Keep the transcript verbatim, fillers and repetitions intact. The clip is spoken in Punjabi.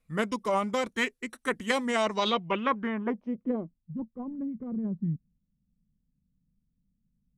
ਮੈਂ ਦੁਕਾਨਦਾਰ ਤੇ ਇੱਕ ਘਟੀਆ ਮਿਆਰ ਵਾਲਾ ਬੱਲਬ ਦੇਣ ਲਈ ਚੀਕਿਆ ਜੋ ਕੰਮ ਨਹੀਂ ਕਰ ਰਿਹਾ ਸੀ।